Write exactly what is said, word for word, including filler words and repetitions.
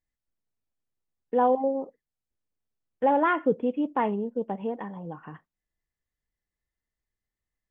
แล้วแล้วล่าสุดที่พี่ไปนี่คือประเทศอะไรเหรอคะ